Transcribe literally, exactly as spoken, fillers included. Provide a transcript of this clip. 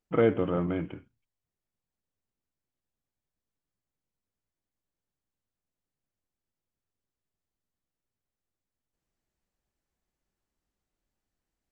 reto realmente.